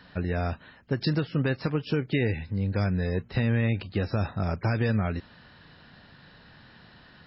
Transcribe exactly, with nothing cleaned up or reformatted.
알이야 더 진짜 순배 차부추게 인간의 태외 기계사 답변 알이